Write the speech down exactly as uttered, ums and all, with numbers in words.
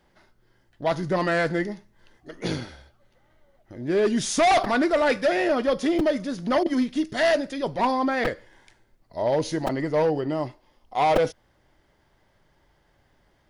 Watch this dumb ass nigga. Yeah, you suck, my nigga. Like, damn, your teammates just know you. He keep passing it to your bomb ass. Oh, shit, my nigga's over now. All that